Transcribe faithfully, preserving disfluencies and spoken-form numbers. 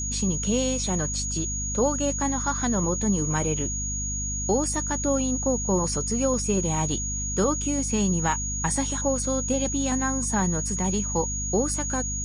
市に経営者の父、陶芸家の母のもとに生まれる。大阪桐蔭高校卒業生であり、同級生には朝日放送テレビアナウンサーの津田里穂、大阪